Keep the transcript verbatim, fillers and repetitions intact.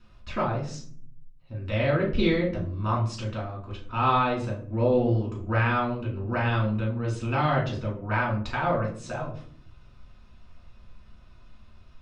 Thrice, and there appeared the monster dog, with eyes that rolled round and round, and were as large as the Round Tower itself.